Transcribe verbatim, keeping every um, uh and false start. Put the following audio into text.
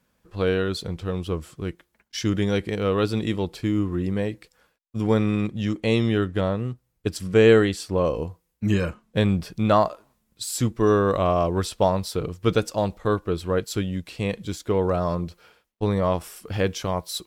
players in terms of like shooting, like uh, Resident Evil two remake. When you aim your gun, it's very slow. Yeah. And not super uh, responsive, but that's on purpose, right? So you can't just go around pulling off headshots